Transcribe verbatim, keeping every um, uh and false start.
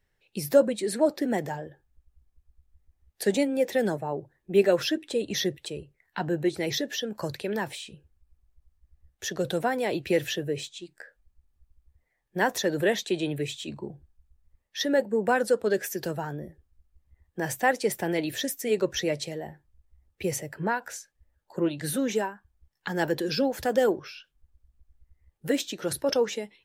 i zdobyć złoty medal. Codziennie trenował, biegał szybciej i szybciej, aby być najszybszym kotkiem na wsi. Przygotowania i pierwszy wyścig. Nadszedł wreszcie dzień wyścigu. Szymek był bardzo podekscytowany. Na starcie stanęli wszyscy jego przyjaciele. Piesek Max, królik Zuzia, a nawet żółw Tadeusz. Wyścig rozpoczął się